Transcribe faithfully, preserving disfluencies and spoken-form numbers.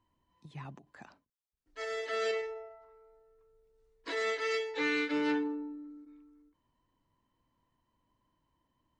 Jabuka.